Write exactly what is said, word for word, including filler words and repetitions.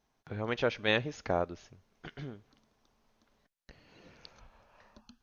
Eu realmente acho bem arriscado, assim.